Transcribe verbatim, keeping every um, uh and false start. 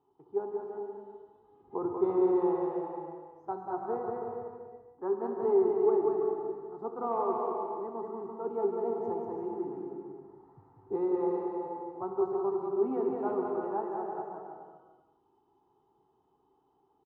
Porque Santa Fe realmente puede. Nosotros tenemos una historia inmensa y increíble. Eh, cuando se constituía el Estado Federal,